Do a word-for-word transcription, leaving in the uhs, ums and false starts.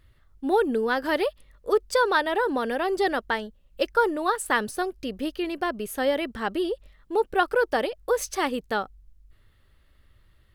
ମୋ ନୂଆ ଘରେ ଉଚ୍ଚ ମାନର ମନୋରଞ୍ଜନ ପାଇଁ ଏକ ନୂଆ ସାମ୍‌ସଙ୍ଗ୍ ଟିଭି କିଣିବା ବିଷୟରେ ଭାବି ମୁଁ ପ୍ରକୃତରେ ଉତ୍ସାହିତ।